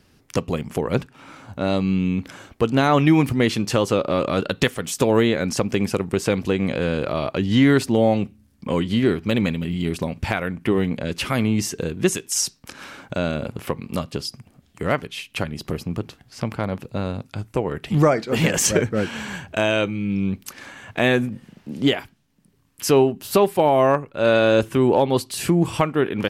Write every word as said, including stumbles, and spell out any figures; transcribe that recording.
the blame for it. Um, but now new information tells a, a, a different story and something sort of resembling a, a years long or years, many, many, many years long pattern during uh, Chinese uh, visits uh, from not just your average Chinese person, but some kind of uh, authority. Right. Okay. Yes. Right. right. um, and yeah. So, so far, uh, through almost two hundred investigations,